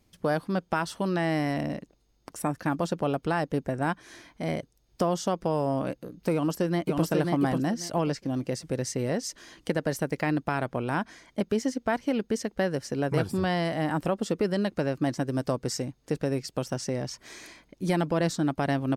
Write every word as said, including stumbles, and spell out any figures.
που έχουμε πάσχουν, ε, ξαναπώ, σε πολλαπλά επίπεδα, ε, τόσο από το γεγονός ότι είναι υποστελεχωμένες όλες οι κοινωνικές υπηρεσίες και τα περιστατικά είναι πάρα πολλά. Επίσης υπάρχει ελλειπής εκπαίδευση. Δηλαδή Μάλιστα. έχουμε ε, ανθρώπους οι οποίοι δεν είναι εκπαιδευμένοι στην αντιμετώπιση της παιδικής προστασίας για να μπορέσουν να παρέμβουν